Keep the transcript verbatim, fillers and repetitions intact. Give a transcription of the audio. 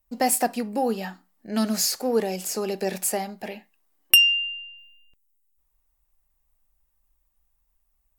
Tempesta più buia, non oscura il sole per sempre.